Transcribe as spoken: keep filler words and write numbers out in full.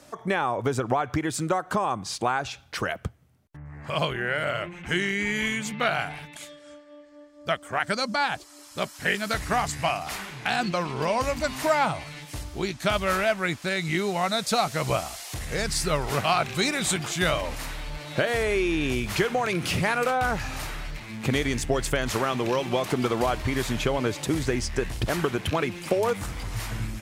Now visit rod peterson dot com slash trip. Oh yeah, he's back. The crack of the bat, the ping of the crossbar, and the roar of the crowd. We cover everything you want to talk about. It's the Rod Peterson Show. Hey, good morning, Canada. Canadian sports fans around the world, welcome to the Rod Peterson Show on this Tuesday, September the twenty-fourth.